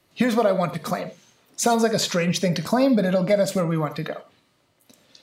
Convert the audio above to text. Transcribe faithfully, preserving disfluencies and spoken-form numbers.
Here's what I want to claim. Sounds like a strange thing to claim, but it'll get us where we want to go.